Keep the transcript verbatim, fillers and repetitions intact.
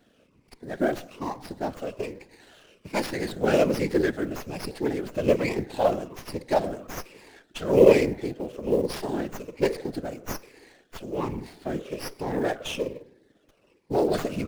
The first parts of that, I think. The first thing is, where was he delivering this message? Well, he was delivering in Parliament to governments, drawing people from all sides of the political debates to one focused direction. What was it he